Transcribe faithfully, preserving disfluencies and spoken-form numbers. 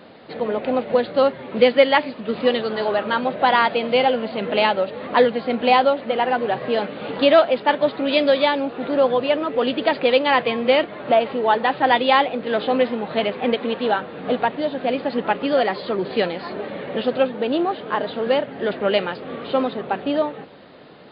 Como lo que hemos puesto desde las instituciones donde gobernamos para atender a los desempleados, a los desempleados de larga duración. Quiero estar construyendo ya en un futuro gobierno políticas que vengan a atender la desigualdad salarial entre los hombres y mujeres. En definitiva, el Partido Socialista es el partido de las soluciones. Nosotros venimos a resolver los problemas. Somos el partido